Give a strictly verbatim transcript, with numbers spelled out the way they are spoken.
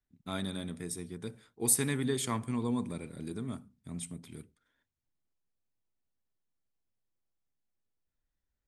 Aynen aynen P S G'de. O sene bile şampiyon olamadılar herhalde değil mi? Yanlış mı hatırlıyorum?